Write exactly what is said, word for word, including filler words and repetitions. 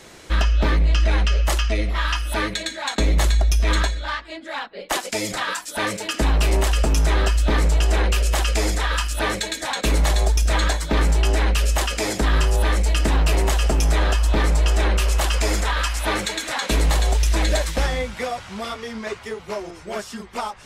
Mommy, make it roll. Once you pop,